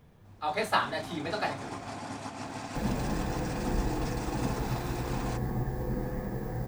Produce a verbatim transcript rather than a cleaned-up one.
เอาแค่สามนาทีไม่ต้องการ